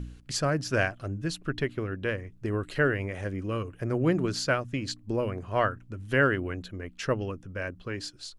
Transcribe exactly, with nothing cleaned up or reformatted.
Besides that, on this particular day, they were carrying a heavy load, and the wind was southeast blowing hard, the very wind to make trouble at the bad places.